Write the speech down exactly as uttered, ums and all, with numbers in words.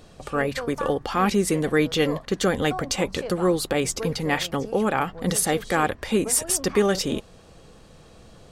Cooperate with all parties in the region to jointly protect the rules-based international order and to safeguard peace, stability